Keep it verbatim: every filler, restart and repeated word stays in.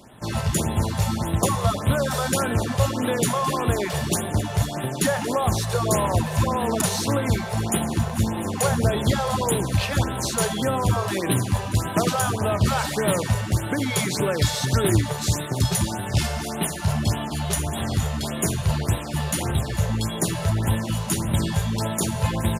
Permanent Monday morning. Get lost or fall asleep when the yellow cats are yawning around the back of Beasley Street.